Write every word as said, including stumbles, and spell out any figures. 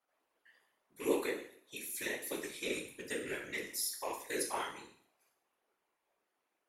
Broken, he fled for The Hague with the remnants of his army.